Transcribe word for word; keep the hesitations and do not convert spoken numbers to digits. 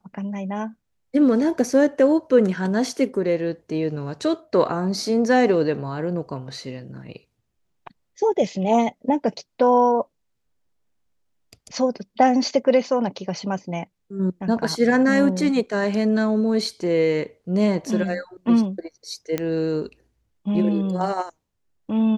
わかんないな。でもなんかそうやってオープンに話してくれるっていうのはちょっと安心材料でもあるのかもしれない。そうですね。なんかきっと相談してくれそうな気がしますね。うん、なんかなんか、知らないうちうん、に大変な思いしてね、辛いうん、思い一うん、人してるうよりん、は、うん。